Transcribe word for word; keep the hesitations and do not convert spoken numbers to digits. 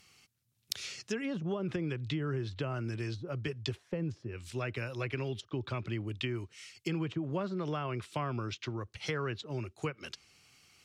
There is one thing that Deere has done that is a bit defensive, like a like an old school company would do, in which it wasn't allowing farmers to repair its own equipment.